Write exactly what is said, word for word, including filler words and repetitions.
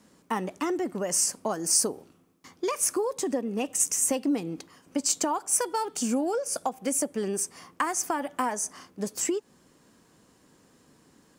and ambiguous also. Let's go to the next segment, which talks about roles of disciplines as far as the three